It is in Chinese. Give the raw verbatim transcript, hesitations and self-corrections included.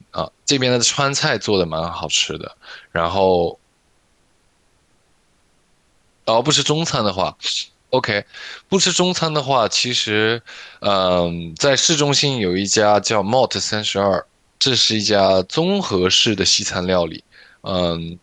啊，这边的川菜做的蛮好吃的。然后，哦，不吃中餐的话，OK，不吃中餐的话，其实，嗯，在市中心有一家叫 Malt 三十二，这是一家综合式的西餐料理。嗯，